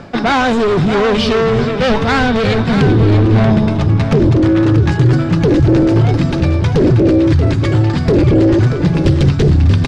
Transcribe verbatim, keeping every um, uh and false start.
báyìí fi ó ṣe tó kárí kiri mọ́.